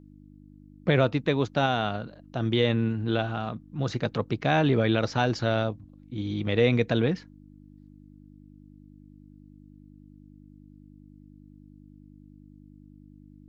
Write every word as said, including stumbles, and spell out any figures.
Pero a ti te gusta también la música tropical y bailar salsa y merengue, tal vez.